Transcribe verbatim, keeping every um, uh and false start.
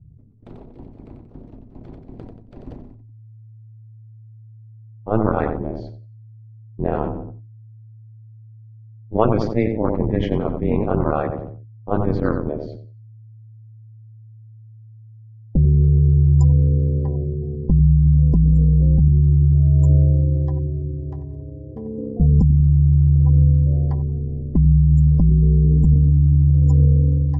Unrightness. Noun. One state or condition of being unright, undeservedness.